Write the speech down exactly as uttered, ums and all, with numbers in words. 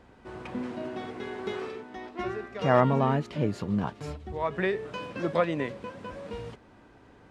Caramelized hazelnuts. Pour rappeler le praliné.